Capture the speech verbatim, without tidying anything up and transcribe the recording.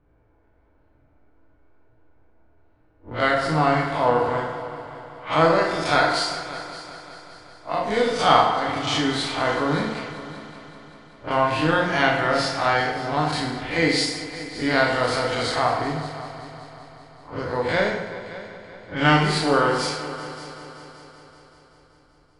Back to my PowerPoint. Highlight the text. Up near the top, I can choose hyperlink. Down here in address, I want to paste the address I just copied. Click OK. And now these words